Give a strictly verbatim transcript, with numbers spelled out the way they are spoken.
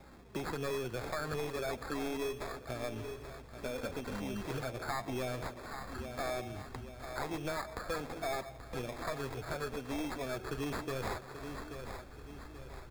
Be familiar with the harmony that I created, um, that I think a few of you have a copy of. Um, I did not print up, you know, hundreds and hundreds of these when I produced this.